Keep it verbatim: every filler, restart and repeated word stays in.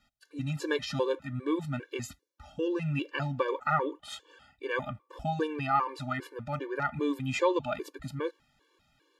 you need to make sure that the movement is pulling the elbow out, you know, and pulling the arms away from the body without moving your shoulder blades, because most